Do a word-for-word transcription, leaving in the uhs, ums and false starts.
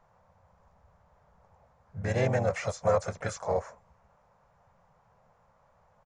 беременна в шестнадцать песков